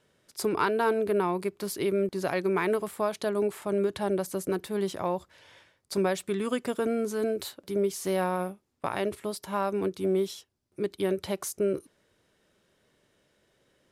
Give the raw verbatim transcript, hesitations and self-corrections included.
Zum anderen, genau, gibt es eben diese allgemeinere Vorstellung von Müttern, dass das natürlich auch zum Beispiel Lyrikerinnen sind, die mich sehr beeinflusst haben und die mich mit ihren Texten